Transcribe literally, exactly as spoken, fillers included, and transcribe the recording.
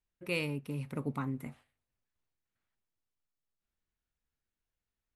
que, que es preocupante.